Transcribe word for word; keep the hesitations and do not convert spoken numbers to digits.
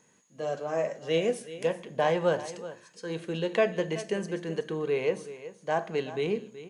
the rays get diverged. So if you look at the distance between the two rays, that will be